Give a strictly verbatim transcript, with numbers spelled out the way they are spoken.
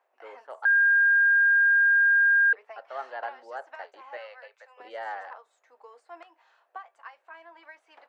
tuh soal atau anggaran buat K I P, K I P kuliah.